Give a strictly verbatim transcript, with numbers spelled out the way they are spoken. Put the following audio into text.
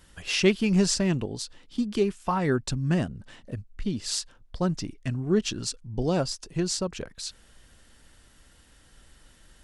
By shaking his sandals, he gave fire to men, and peace, plenty, and riches blessed his subjects.